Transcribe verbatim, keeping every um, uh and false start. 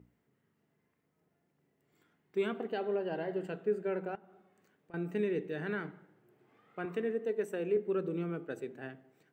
तो यहाँ पर क्या बोला जा रहा है, जो छत्तीसगढ़ का पंथी नृत्य है ना, पंथी नृत्य की शैली पूरा दुनिया में प्रसिद्ध है।